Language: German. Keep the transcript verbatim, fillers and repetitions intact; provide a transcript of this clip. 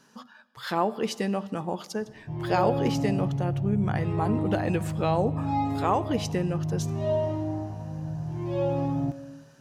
Brauche ich denn noch eine Hochzeit? Brauche ich denn noch da drüben einen Mann oder eine Frau? Brauche ich denn noch das?